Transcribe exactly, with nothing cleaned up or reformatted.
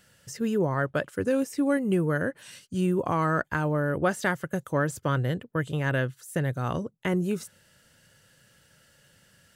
who you are, but for those who are newer, you are our West Africa correspondent working out of Senegal, and you've